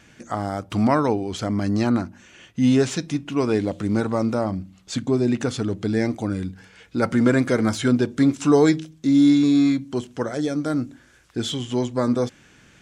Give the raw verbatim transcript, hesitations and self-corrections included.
a Tomorrow, o sea, mañana. Y ese título de la primer banda psicodélica se lo pelean con el la primera encarnación de Pink Floyd, y pues por ahí andan esos dos bandas.